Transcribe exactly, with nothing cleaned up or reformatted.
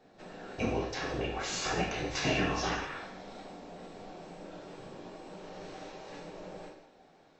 It will tell me where Sonic and Tails are.